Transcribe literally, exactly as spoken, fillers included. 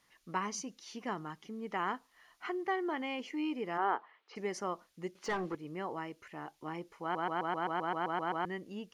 맛이 기가 막힙니다. 한 달 만에 휴일이라 집에서 늦장 부리며 와이프라 와이프와 는 이